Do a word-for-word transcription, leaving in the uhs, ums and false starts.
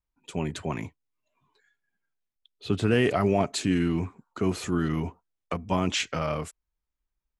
twenty twenty. So today I want to go through a bunch of